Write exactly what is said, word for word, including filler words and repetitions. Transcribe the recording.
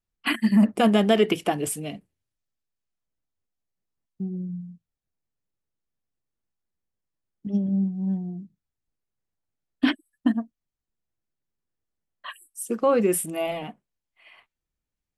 だんだん慣れてきたんですね。うん。うんうんうん。すごいですね。